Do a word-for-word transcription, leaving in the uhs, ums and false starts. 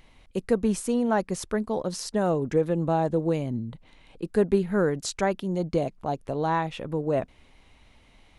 It could be seen like a sprinkle of snow driven by the wind. It could be heard striking the deck like the lash of a whip.